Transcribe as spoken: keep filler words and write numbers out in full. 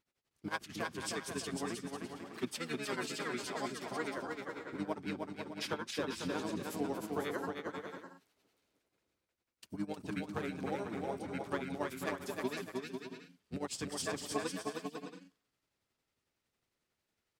Matthew chapter six this morning, continuing our series on prayer. We want to be one church that is known for prayer. We want to be praying more. We want to be praying more effectively, more successfully.